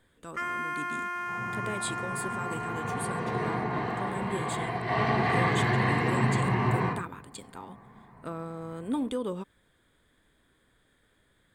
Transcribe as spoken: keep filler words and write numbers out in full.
到达目的地，他带起公司发给他的聚餐礼包、公安变身，还有小小的油压剪跟大把的剪刀。呃，弄丢的话。